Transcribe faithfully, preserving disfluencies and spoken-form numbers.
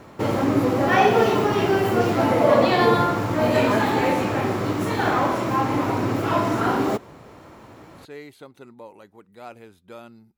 Say something about like what God has done